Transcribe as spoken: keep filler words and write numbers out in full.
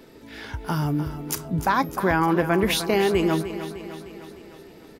um, background of understanding of